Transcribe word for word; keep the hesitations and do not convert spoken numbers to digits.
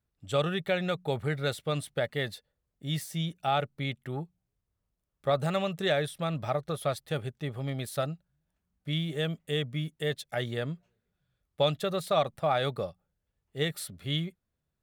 ଜରୁରୀକାଳୀନ Covid response package E C R P two, ପ୍ରଧାନମନ୍ତ୍ରୀ ଆୟୁଷ୍ମାନ ଭାରତ ସ୍ୱାସ୍ଥ୍ୟ ଭିତ୍ତିଭୂମି mission P M A B H I M, ପଞ୍ଚଦଶ ଅର୍ଥ ଆୟୋଗ ଏକ୍ସ ଭି